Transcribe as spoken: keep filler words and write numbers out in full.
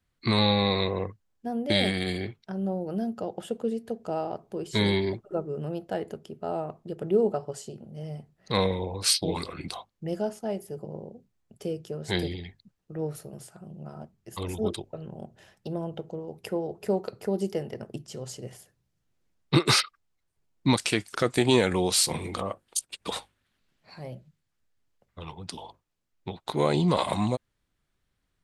ななんあ、で、えあの、なんかお食事とかと一ー、緒にガえブガブ飲みたいときは、やっぱ量が欲しいんで、ー、ああ、そもうなんだ。メガサイズを提供してるえローソンさんが、ー、なるほすど。あの、今のところ今日、今日、今日時点での一押しです。まあ、結果的にはローソンが好きと。はい。なるほど。僕は今あんま